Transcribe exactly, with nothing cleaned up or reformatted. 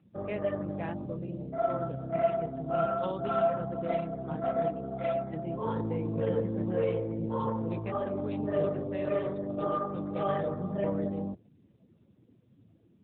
Getting gasoline for the tank is to make all these other days like free. And these are the days that are free. We get some wind for the sailors, but it's okay, we're already.